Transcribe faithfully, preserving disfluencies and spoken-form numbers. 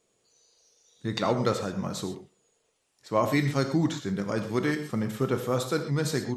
Wir glauben das halt mal so. Es war auf jeden Fall gut, denn der Wald wurde von den Fürther Förstern immer sehr gut